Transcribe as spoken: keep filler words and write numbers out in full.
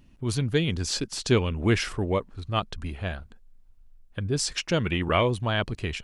It was in vain to sit still and wish for what was not to be had, and this extremity roused my application.